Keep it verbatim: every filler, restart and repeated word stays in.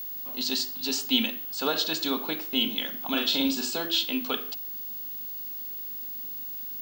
is just, just theme it. So let's just do a quick theme here. I'm going to change the search input